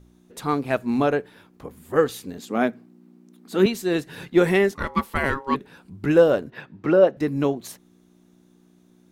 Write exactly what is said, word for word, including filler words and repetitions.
tongue have muttered perverseness, right? So he says, your hands are defiled with blood. Blood denotes